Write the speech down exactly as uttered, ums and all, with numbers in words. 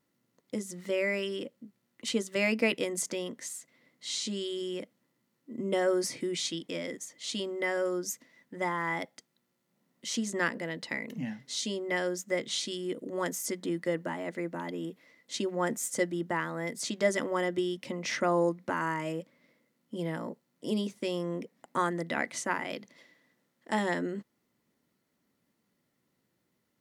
is very, she has very great instincts. She knows who she is. She knows that she's not going to turn. Yeah. She knows that she wants to do good by everybody. She wants to be balanced. She doesn't want to be controlled by, you know, anything on the dark side. Um,